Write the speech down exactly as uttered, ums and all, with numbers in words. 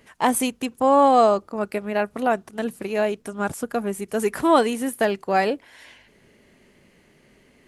Así tipo, como que mirar por la ventana el frío y tomar su cafecito, así como dices tal cual.